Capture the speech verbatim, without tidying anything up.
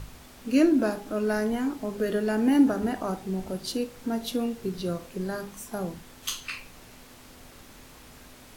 Gilbert Olanya obedo memba me ot moko chik machung' pi jo kilak South.